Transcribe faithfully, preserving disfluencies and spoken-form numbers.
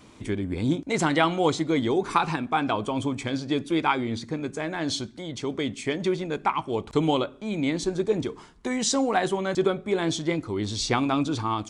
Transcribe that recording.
决的原因。那场将墨西哥尤卡坦半岛撞出全世界最大陨石坑的灾难，使地球被全球性的大火吞没了一年甚至更久。对于生物来说呢，这段避难时间可谓是相当之长啊。